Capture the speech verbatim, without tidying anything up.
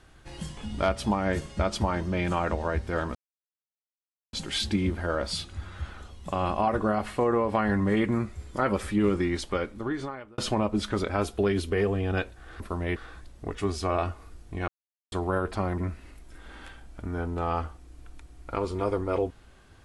That's my that's my main idol right there, Mister Steve Harris. Uh, autograph photo of Iron Maiden. I have a few of these, but the reason I have this one up is because it has Blaze Bayley in it for me, which was uh, you know, it was a rare time. And then uh, that was another metal.